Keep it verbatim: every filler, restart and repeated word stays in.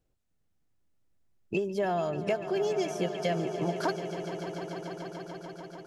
え、じゃあ逆にですよ。じゃあもうか、